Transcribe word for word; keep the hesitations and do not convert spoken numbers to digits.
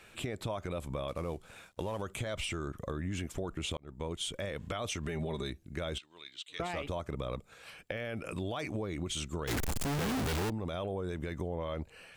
Can't talk enough about. I know a lot of our caps are, are using Fortress on their boats. Hey, Bouncer being one of the guys who really just can't right. stop talking about them. And lightweight, which is great. The aluminum alloy they've got going on.